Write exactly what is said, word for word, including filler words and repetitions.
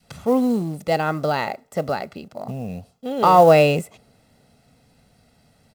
prove that I'm black to black people. Mm. Mm. Always.